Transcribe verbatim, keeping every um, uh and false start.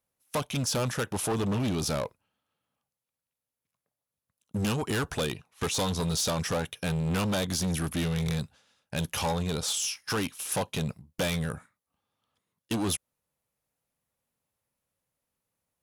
fucking soundtrack before the movie was out. No airplay for songs on this soundtrack, and no magazines reviewing it and calling it a straight fucking banger. It was